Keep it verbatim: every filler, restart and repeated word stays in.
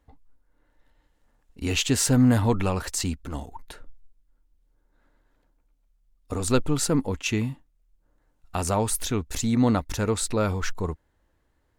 Ještě jsem nehodlal chcípnout. Rozlepil jsem oči a zaostřil přímo na přerostlého škoru.